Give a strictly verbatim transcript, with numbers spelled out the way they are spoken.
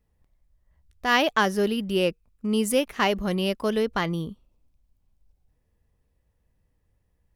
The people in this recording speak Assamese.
তাই আজলি দিয়েক নিজে খাই ভনীয়েকলৈ পানী